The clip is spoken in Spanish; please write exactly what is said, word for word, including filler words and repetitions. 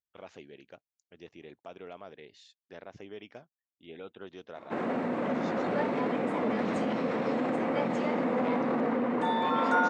raza ibérica. Es decir, el padre o la madre es de raza ibérica y el otro es de otra raza.